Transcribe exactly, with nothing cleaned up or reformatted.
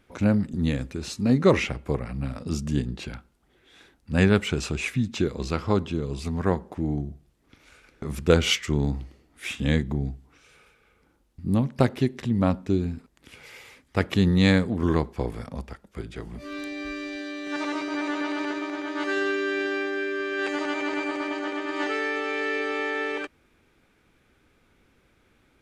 Oknem nie, to jest najgorsza pora na zdjęcia. Najlepsze jest o świcie, o zachodzie, o zmroku, w deszczu, w śniegu. No takie klimaty, takie nieurlopowe, o tak powiedziałbym.